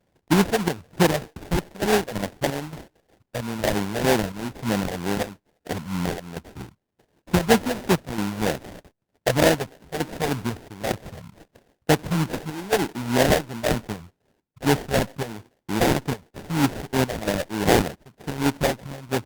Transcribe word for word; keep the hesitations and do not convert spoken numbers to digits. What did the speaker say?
Dicen que era Hitler and McCain and United Miller and Eastman and everyone and magnitude. So this is just a list of all the cultural disruption that can create large amounts of disruptive lack of peace in our lives. It creates all kinds of